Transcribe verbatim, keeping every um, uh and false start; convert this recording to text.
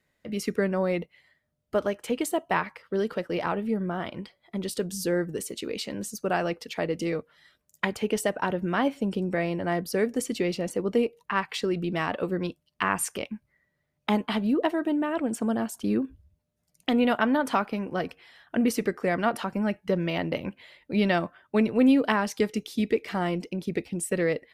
I'd be super annoyed. But like take a step back really quickly out of your mind and just observe the situation. This is what I like to try to do. I take a step out of my thinking brain and I observe the situation. I say, will they actually be mad over me asking? And have you ever been mad when someone asked you? And, you know, I'm not talking like, I'm gonna be super clear. I'm not talking like demanding, you know, when, when you ask, you have to keep it kind and keep it considerate.